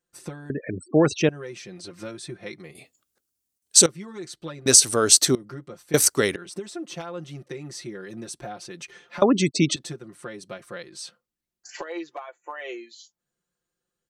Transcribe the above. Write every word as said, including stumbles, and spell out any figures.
third, and fourth generations of those who hate me. So if you were to explain this verse to a group of fifth graders, there's some challenging things here in this passage. How would you teach it to them phrase by phrase? Phrase by phrase,